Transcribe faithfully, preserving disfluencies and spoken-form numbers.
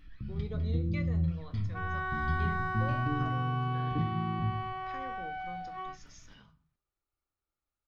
오히려 읽게 되는 것 같아요. 그래서 읽고 바로 그날 팔고 그런 적도 있었어요.